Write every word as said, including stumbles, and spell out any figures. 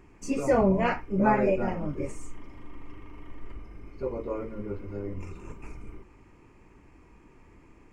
子孫が生まれたのです。一言お祈りを捧げます。